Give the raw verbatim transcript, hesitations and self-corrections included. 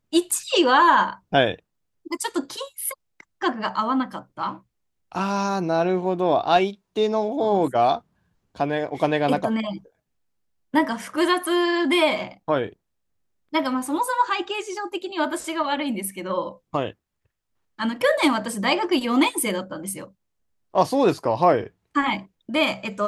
いちいは、はい。ちょっと金銭感覚が合わなかった。ああ、なるほど。相手のそうそう。方が金、お金がなかった。えっとね、なんか複雑で、はい。なんかまあそもそも背景事情的に私が悪いんですけど、はい。あの、去年私大学よねん生だったんですよ。あ、そうですか。はい。はい。で、えっと、